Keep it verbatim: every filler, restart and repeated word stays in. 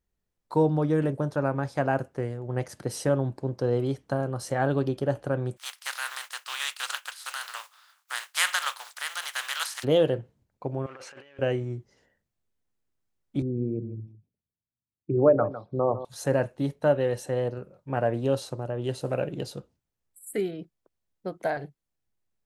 cómo yo le encuentro la magia al arte, una expresión, un punto de vista, no sé, algo que quieras transmitir que es realmente tuyo y que otras personas lo, lo entiendan, lo comprendan y también lo celebren, como uno lo celebra y, y, y bueno, no, ser artista debe ser maravilloso, maravilloso, maravilloso. Sí, total.